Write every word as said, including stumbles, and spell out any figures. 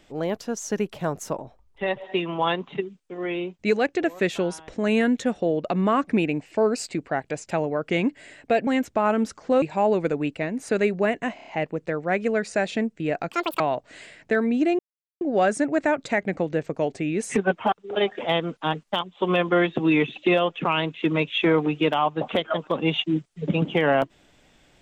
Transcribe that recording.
Atlanta City Council. Testing one, two, three. The elected officials plan to hold a mock meeting first to practice teleworking, but Lance Bottoms closed the hall over the weekend, so they went ahead with their regular session via a conference call. Their meeting wasn't without technical difficulties. To the public and uh, council members, we are still trying to make sure we get all the technical issues taken care of.